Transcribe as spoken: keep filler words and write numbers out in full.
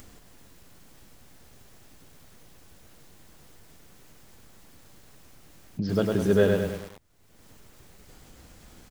زبالة الزبالة.